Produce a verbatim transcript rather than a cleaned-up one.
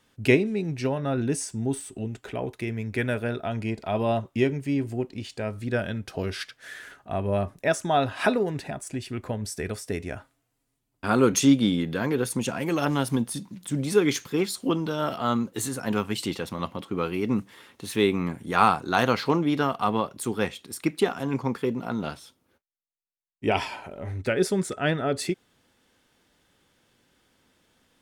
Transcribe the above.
Gaming-Journalismus und Cloud-Gaming generell angeht, aber irgendwie wurde ich da wieder enttäuscht. Aber erstmal hallo und herzlich willkommen, State of Stadia. Hallo Chigi, danke, dass du mich eingeladen hast mit, zu dieser Gesprächsrunde. Ähm, es ist einfach wichtig, dass wir nochmal drüber reden. Deswegen, ja, leider schon wieder, aber zu Recht. Es gibt ja einen konkreten Anlass. Ja, da ist uns ein Artikel